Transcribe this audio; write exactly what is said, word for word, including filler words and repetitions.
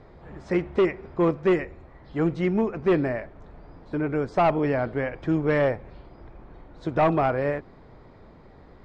စိတ်သစ်ကိုယ်သစ်ယုံကြည်မှုအသစ်နဲ့ကျွန်တော်တို့စဖို့ရအတွက်အထူးပဲဆုတောင်းပါတယ်